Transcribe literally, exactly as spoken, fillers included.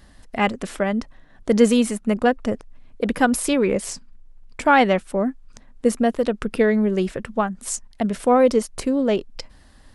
added the friend. The disease is neglected. It becomes serious. Try, therefore, this method of procuring relief at once, and before it is too late.